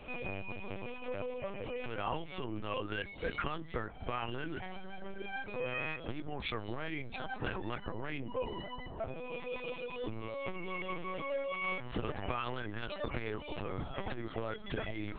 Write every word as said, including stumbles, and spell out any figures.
But I also know that the concert violinist, he wants a rain, like a rainbow. So the violin has to be able to do what he